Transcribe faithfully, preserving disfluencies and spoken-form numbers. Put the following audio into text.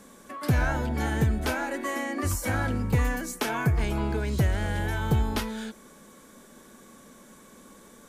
Cloud nine, brighter than the sun, girl, star ain't going down.